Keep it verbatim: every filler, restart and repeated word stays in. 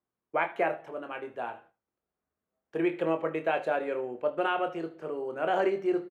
ವಾಕ್ಯಾರ್ಥವನ್ನು ಮಾಡಿದ್ದಾರೆ. ತ್ರಿವಿಕ್ರಮ ಪಂಡಿತಾಚಾರ್ಯರು, ಪದ್ಮನಾಭ ತೀರ್ಥರು, ನರಹರಿ ತೀರ್ಥರು